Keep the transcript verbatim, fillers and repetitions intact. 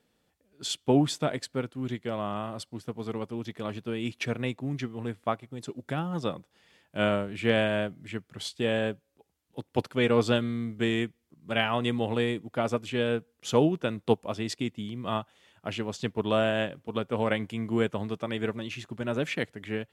spousta expertů říkala a spousta pozorovatelů říkala, že to je jejich černý kůň, že by mohli fakt jako něco ukázat. Že, že prostě pod Queirozem by reálně mohli ukázat, že jsou ten top asijský tým a, a že vlastně podle, podle toho rankingu je tohle ta nejvyrovnanější skupina ze všech. Takže